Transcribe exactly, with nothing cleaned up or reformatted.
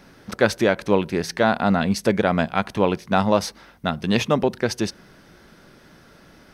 Podcasty Aktuality bodka es ká a na Instagrame Aktuality na hlas. Na dnešnom podcaste